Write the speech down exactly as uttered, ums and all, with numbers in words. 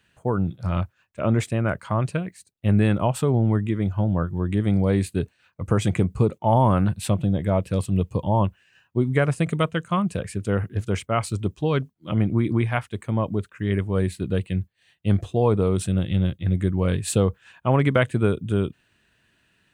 important uh, to understand that context. And then also when we're giving homework, we're giving ways that a person can put on something that God tells them to put on. We've got to think about their context. If their if their spouse is deployed, I mean, we we have to come up with creative ways that they can employ those in a in a in a good way. So I want to get back to the the